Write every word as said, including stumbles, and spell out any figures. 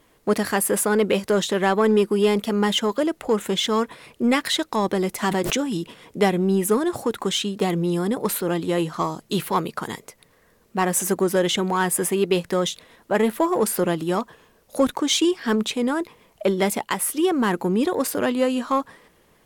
متخصصان بهداشت روان میگویند که مشاغل پرفشار نقش قابل توجهی در میزان خودکشی در میان استرالیایی ها ایفا می کنند. بر اساس گزارش مؤسسه بهداشت و رفاه استرالیا، خودکشی همچنان علت اصلی مرگ و میر استرالیایی ها